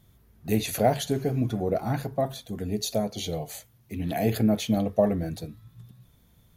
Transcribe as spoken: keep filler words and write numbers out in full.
Deze vraagstukken moeten worden aangepakt door de lidstaten zelf, in hun eigen nationale parlementen.